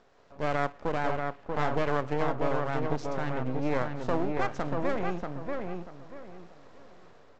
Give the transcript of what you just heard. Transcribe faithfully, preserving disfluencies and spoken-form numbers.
that are put out, uh, that are available around this time of the year. So we've got some very, some very